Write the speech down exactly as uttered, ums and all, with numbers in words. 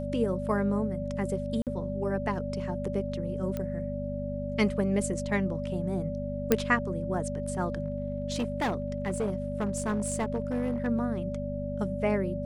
feel for a moment as if evil were about to have the victory over her. And when Missus Turnbull came in, which happily was but seldom, she felt as if from some sepulchre in her mind a very